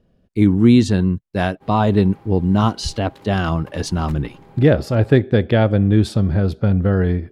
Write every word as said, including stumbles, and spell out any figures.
a reason that Biden will not step down as nominee? Yes, I think that Gavin Newsom has been very